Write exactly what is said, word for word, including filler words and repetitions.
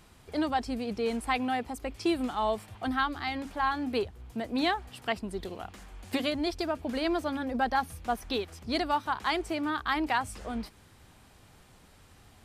Innovative Ideen zeigen neue Perspektiven auf und haben einen Plan B. Mit mir sprechen sie drüber. Wir reden nicht über Probleme, sondern über das, was geht. Jede Woche ein Thema, ein Gast und